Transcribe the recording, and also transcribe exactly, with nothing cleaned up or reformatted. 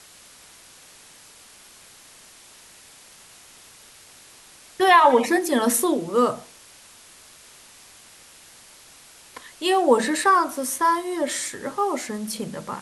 对啊，我申请了四五个，因为我是上次三月十号申请的吧。